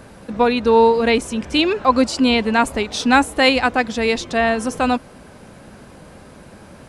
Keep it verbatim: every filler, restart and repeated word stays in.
bolidu Racing Team o godzinie jedenastej trzynaście, a także jeszcze zostaną